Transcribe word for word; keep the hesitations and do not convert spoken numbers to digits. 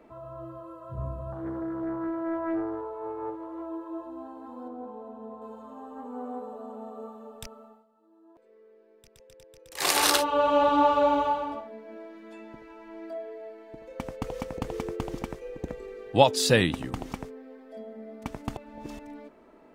What say you?